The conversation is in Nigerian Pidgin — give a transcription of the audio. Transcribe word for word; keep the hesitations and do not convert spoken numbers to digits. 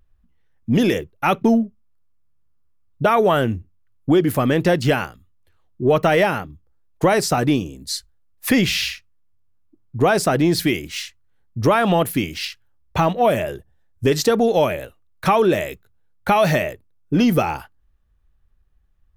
millet, akpu, that one wey be fermented yam, water yam, dried sardines, fish, dry sardines fish, dry mud fish, palm oil, vegetable oil, cow leg, cow head, liver,